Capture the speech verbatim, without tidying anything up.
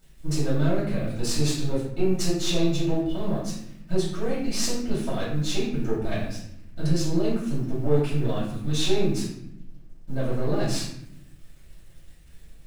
In America, the system of interchangeable parts has greatly simplified and cheapened repairs and has lengthened the working life of machines. Nevertheless,